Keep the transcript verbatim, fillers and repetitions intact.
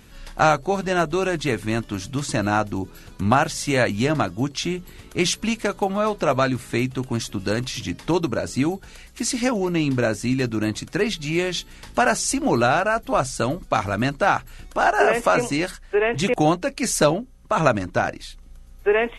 A coordenadora de eventos do Senado, Márcia Yamaguchi, explica como é o trabalho feito com estudantes de todo o Brasil que se reúnem em Brasília durante três dias para simular a atuação parlamentar, para durante, fazer durante... de conta que são parlamentares. Durante